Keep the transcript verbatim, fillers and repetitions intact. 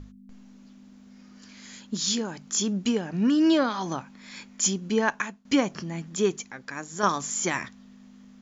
Я тебя меняла тебя опять надеть оказался